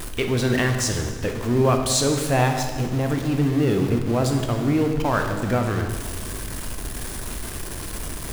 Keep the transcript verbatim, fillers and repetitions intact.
It was an accident that grew up so fast it never even knew it wasn't a real part of the government.